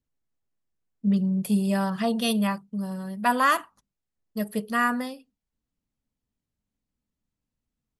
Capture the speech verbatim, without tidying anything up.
Mình thì ờ, hay nghe nhạc ờ, ballad, nhạc Việt Nam ấy.